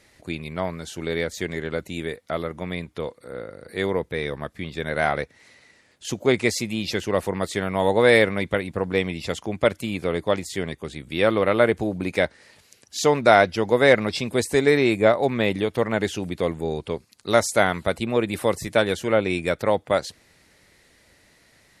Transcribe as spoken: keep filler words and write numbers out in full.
quindi non sulle reazioni relative all'argomento eh, europeo, ma più in generale su quel che si dice sulla formazione del nuovo governo, i, i problemi di ciascun partito, le coalizioni e così via. Allora, La Repubblica, sondaggio, governo cinque Stelle Lega o meglio tornare subito al voto. La Stampa, timori di Forza Italia sulla Lega, troppa